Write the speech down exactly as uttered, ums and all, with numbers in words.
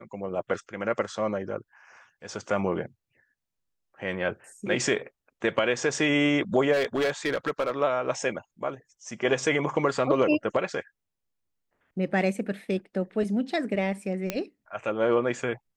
como la per- primera persona y tal. Eso está muy bien. Genial. Me Sí. dice, ¿te parece si voy a, voy a ir a preparar la, la cena? ¿Vale? Si quieres, seguimos conversando Ok, luego. ¿Te parece? me parece perfecto. Pues muchas gracias, ¿eh? Hasta luego, Neise.